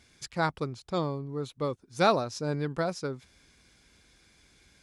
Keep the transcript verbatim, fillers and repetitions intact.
Kaplan's tone was both zealous and impressive.